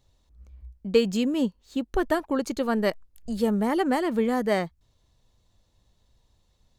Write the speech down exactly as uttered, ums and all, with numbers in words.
டேய் ஜிம்மி, இப்பதான் குளிச்சிட்டு வந்தேன். என் மேல மேல விழாத.